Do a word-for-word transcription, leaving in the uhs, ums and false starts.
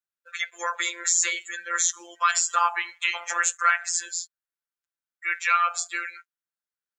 People are being safe in their school by stopping dangerous practices. Good job, student.